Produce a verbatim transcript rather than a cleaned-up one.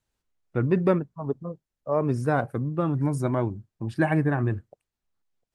فالبيت بقى مت- مت- اه مش زهق، فالبيت بقى متنظم قوي، فمش لاقي حاجه تاني اعملها.